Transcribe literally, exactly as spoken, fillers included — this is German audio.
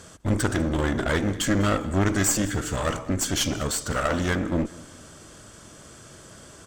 Unter dem neuen Eigentümer wurde sie für Fahrten zwischen Australien und